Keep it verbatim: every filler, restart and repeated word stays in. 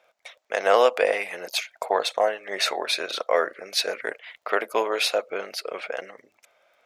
Manila Bay and its corresponding resources are considered critical recipients of environmental